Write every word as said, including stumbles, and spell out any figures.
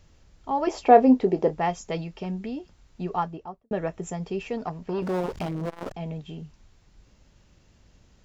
Always striving to be the best that you can be, you are the ultimate representation of Virgo and raw energy.